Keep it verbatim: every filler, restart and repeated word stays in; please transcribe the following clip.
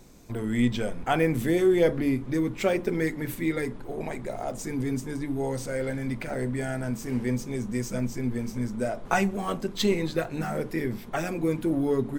the region. And invariably, they would try to make me feel like, oh my God, Saint Vincent is the worst island in the Caribbean, and Saint Vincent is this and Saint Vincent is that. I want to change that narrative. I am going to work with